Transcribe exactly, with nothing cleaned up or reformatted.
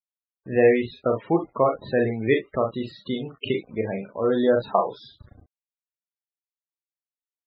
There is a food court selling red tortoise steamed cake behind Aurelia's house.